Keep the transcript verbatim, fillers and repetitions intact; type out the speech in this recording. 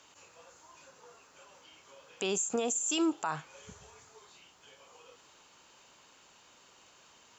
песня симпа